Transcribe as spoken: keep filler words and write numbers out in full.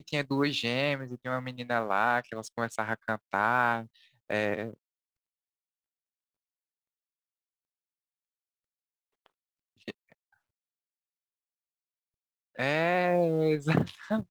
que tinha duas gêmeas e tinha uma menina lá que elas começavam a cantar. É, é,